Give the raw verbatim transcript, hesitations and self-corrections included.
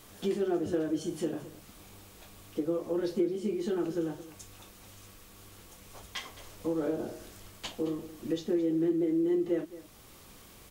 gizona bezala bizitzera. Horrezti bizi gizona bezala. Hor beste horien menpean.